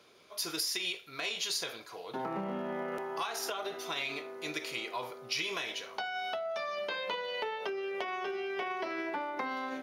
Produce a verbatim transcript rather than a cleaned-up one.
to the C major seven chord, I started playing in the key of G major.